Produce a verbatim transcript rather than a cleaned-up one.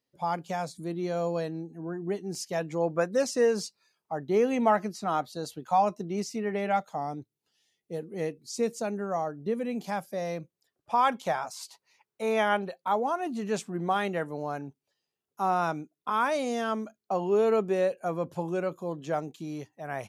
podcast video and written schedule, but this is our daily market synopsis. We call it the D C today dot com. It, it sits under our Dividend Cafe podcast. And I wanted to just remind everyone, um, I am a little bit of a political junkie, and I